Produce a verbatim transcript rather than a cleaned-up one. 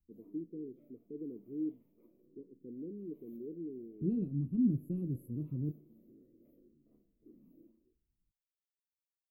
بسيطه مش محتاجه مجهود. لا فنان كان بيرمي. لا لا محمد سعد الصراحه برضه